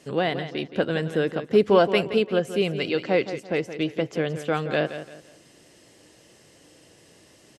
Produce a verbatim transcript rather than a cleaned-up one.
awareness. We put them into the people. I think people assume that your coach is supposed to be fitter and stronger.